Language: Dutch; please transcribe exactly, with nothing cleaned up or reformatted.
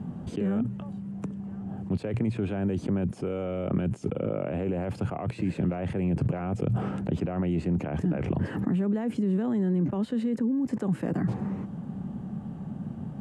Je, ja. Het moet zeker niet zo zijn dat je met, uh, met uh, hele heftige acties en weigeringen te praten, dat je daarmee je zin krijgt in ja. Nederland. Maar zo blijf je dus wel in een impasse zitten. Hoe moet het dan verder?